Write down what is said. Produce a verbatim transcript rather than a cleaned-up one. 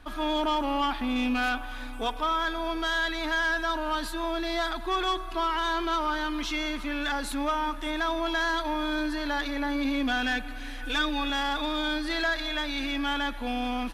غفورا رحيما وقالوا ما لهذا الرسول يأكل الطعام ويمشي في الأسواق لولا أنزل إليه ملك لولا أنزل إليه ملك